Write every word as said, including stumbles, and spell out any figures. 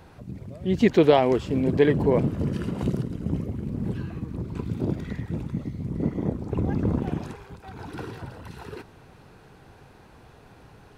Идти туда очень ну, далеко.